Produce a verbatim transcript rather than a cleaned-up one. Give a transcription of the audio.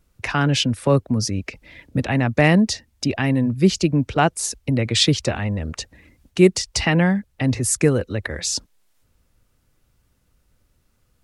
afrikanischen Folkmusik mit einer Band, die einen wichtigen Platz in der Geschichte einnimmt. Gid Tanner and his Skillet Lickers.